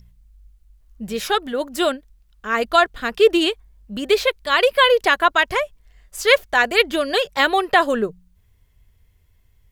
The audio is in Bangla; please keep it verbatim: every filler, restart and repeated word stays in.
যেসব লোকজন আয়কর ফাঁকি দিয়ে বিদেশে কাঁড়ি কাঁড়ি টাকা পাঠায়, স্রেফ তাদের জন্যই এমনটা হল।